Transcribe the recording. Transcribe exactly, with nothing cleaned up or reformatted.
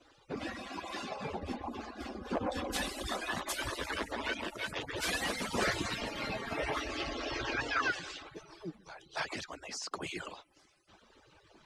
I like it when they squeal.